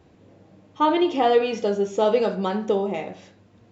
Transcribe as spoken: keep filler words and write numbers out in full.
how many calories does a serving of mantou have